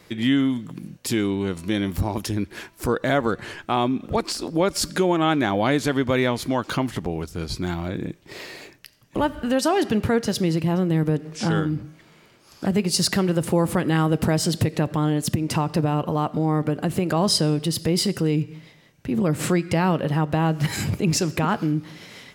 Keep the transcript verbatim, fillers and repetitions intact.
You two have been involved in forever. Um, what's what's going on now? Why is everybody else more comfortable with this now? Well, there's always been protest music, hasn't there? But sure. um, I think it's just come to the forefront now. The press has picked up on it. It's being talked about a lot more. But I think also just basically people are freaked out at how bad things have gotten.